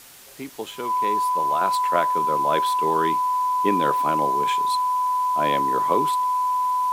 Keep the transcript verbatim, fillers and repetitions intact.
People showcase the last track of their life story in their final wishes. I am your host,